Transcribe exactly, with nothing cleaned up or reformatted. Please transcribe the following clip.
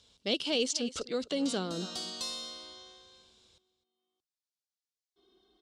Make haste and put your things on.